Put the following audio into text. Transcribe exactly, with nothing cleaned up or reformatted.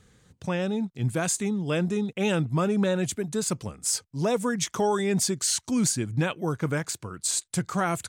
planning, investing, lending, and money management disciplines. Leverage Corient's exclusive network of experts to craft